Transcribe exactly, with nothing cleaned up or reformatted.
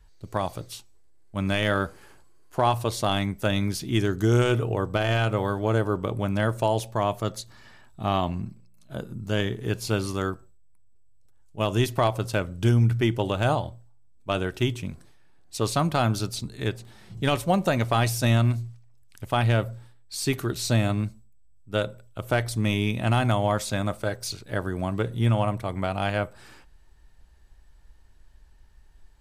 the prophets. When they are prophesying things, either good or bad or whatever, but when they're false prophets, um, they it says they're, well, these prophets have doomed people to hell by their teaching. So sometimes it's, it's you know, it's one thing if I sin, if I have secret sin that affects me, and I know our sin affects everyone, but you know what I'm talking about. I have